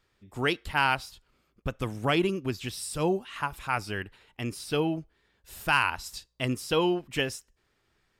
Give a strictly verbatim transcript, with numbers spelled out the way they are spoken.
Great cast, but the writing was just so haphazard and so fast and so just